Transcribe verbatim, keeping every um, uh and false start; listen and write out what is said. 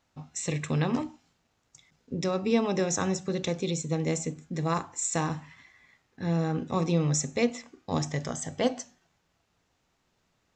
sračunamo, dobijamo da je osamnaest puta četiri sedamdeset dva sa, ovdje imamo sa pet, ostaje to sa pet.